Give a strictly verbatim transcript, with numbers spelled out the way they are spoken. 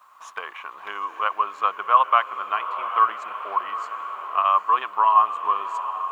station, who that was uh, developed back in the nineteen thirties and forties. Uh, Brilliant Bronze was